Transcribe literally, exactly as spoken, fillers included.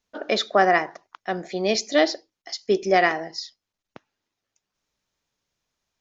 És quadrat, amb finestres espitllerades.